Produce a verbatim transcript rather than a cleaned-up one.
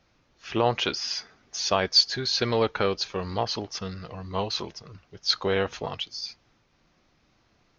Flaunches cites two similar codes for Mosselton or Moselton with square flaunches.